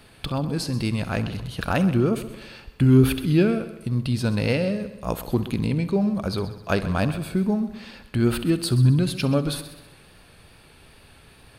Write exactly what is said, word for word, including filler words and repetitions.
ist, in den ihr eigentlich nicht rein dürft, dürft ihr in dieser Nähe aufgrund Genehmigung, also Allgemeinverfügung, dürft ihr zumindest schon mal bis